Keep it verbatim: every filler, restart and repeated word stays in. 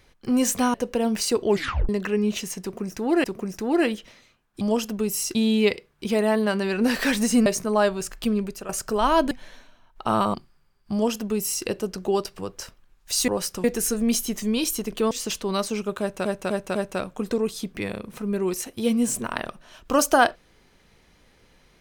Не знаю, это прям все очень граничит с этой культурой, этой культурой. Может быть, и я реально, наверное, каждый день на лайвы с каким-нибудь раскладом. А, может быть, этот год вот все просто это совместит вместе, таким образом, что у нас уже какая-то, какая-то, какая-то культура хиппи формируется. Я не знаю. Просто